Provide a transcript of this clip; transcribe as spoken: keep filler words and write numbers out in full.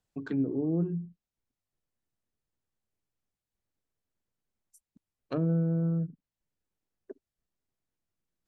ممكن نقول آه